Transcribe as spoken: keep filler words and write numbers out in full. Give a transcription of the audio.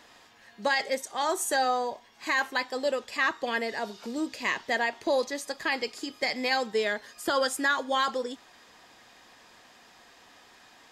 but it's also have like a little cap on it of glue cap that I pulled just to kind of keep that nail there so it's not wobbly.